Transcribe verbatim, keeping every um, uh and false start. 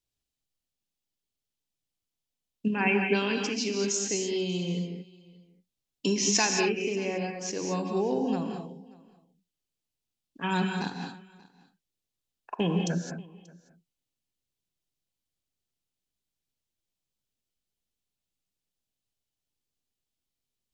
Mas antes de você em saber se ele era seu avô ou não. Ah, tá. Conta.